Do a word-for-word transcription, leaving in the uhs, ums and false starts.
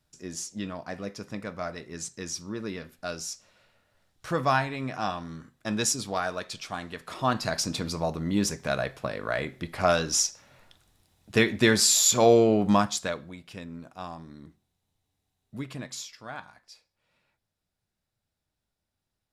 is, you know, I'd like to think about it is, is really as providing, um, and this is why I like to try and give context in terms of all the music that I play, right? Because there, there's so much that we can, um, we can extract